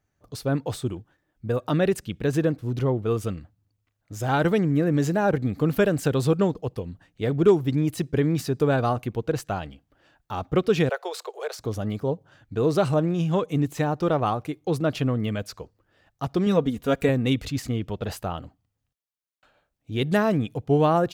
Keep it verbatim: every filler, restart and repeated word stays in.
o svém osudu byl americký prezident Woodrow Wilson. Zároveň měly mezinárodní konference rozhodnout o tom, jak budou viníci první světové války potrestáni. A protože Rakousko-Uhersko zaniklo, bylo za hlavního iniciátora války označeno Německo. A to mělo být také nejpřísněji potrestáno. Jednání o poválečné